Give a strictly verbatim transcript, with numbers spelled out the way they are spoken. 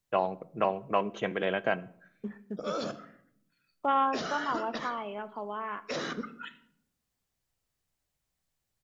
ดองดองดองเค็มไปเลยแล้วกันก็ก็มองว่าใช่ก็เพราะว่า